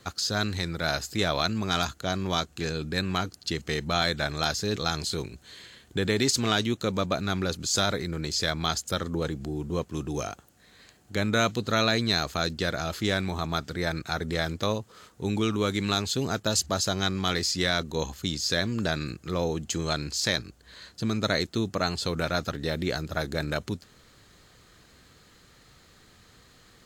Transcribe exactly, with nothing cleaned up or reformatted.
Aksan Hendra Setiawan mengalahkan wakil Denmark J P Bay dan Lasse langsung. The Daddies melaju ke babak enam belas besar Indonesia Master dua ribu dua puluh dua. Ganda putra lainnya, Fajar Alfian Muhammad Rian Ardianto, unggul dua game langsung atas pasangan Malaysia Goh Fei Sem dan Lo Juan Sen. Sementara itu, perang saudara terjadi antara ganda putra